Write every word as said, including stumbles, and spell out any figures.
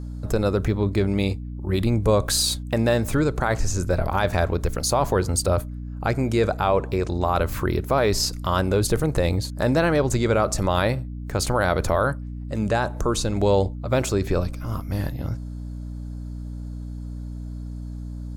Then other people have given me reading books. And then through the practices that I've had with different softwares and stuff, I can give out a lot of free advice on those different things. And then I'm able to give it out to my customer avatar. And that person will eventually feel like, oh man, you know,